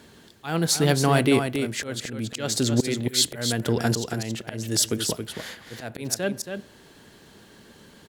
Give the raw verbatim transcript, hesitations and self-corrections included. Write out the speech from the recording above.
I honestly have no idea, but I'm sure it's going to be just as weird, experimental, and strange as this week's one. With that being said,